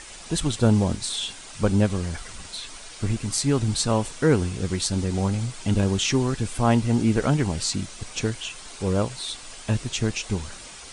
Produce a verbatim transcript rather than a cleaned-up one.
This was done once, but never afterwards, for he concealed himself early every Sunday morning, and I was sure to find him either under my seat at church, or else at the church door.